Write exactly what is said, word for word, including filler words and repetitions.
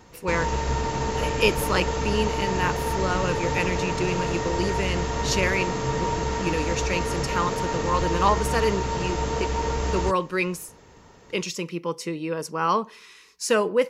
where it's like being in that flow of your energy, doing what you believe in, sharing, you know, your strengths and talents with the world, and then all of a sudden you it, the world brings interesting people to you as well. So with